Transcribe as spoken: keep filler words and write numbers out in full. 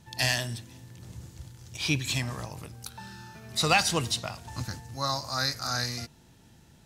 and he became irrelevant. So that's what it's about. Okay. Well, I... I...